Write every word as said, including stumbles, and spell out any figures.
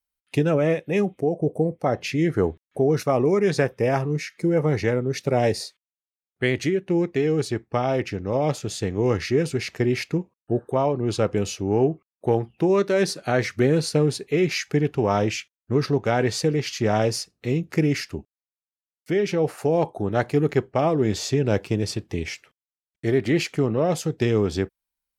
que não é nem um pouco compatível com os valores eternos que o Evangelho nos traz. Bendito o Deus e Pai de nosso Senhor Jesus Cristo, o qual nos abençoou com todas as bênçãos espirituais nos lugares celestiais em Cristo. Veja o foco naquilo que Paulo ensina aqui nesse texto. Ele diz que o nosso Deus e